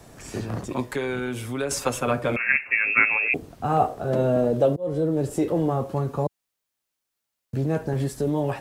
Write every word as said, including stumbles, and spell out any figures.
C'est gentil. Donc euh, je vous laisse face à la caméra. Ah, euh, d'abord je remercie Omma point com. بيناتنا justement